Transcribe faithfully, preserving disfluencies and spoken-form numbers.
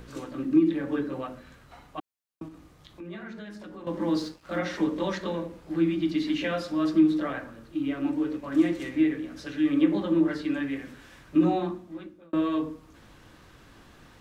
там, Дмитрия Быкова. У меня рождается такой вопрос. Хорошо, то, что вы видите сейчас, вас не устраивает. И я могу это понять, я верю. Я, к сожалению, не был давно в России, но верю. Но вы, э,